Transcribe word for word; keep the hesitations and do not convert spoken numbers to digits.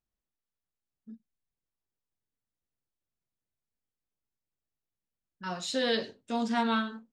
好，是中餐吗？